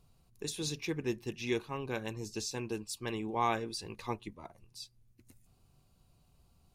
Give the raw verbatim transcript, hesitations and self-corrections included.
This was attributed to Gioconga and his descendants' many wives and concubines.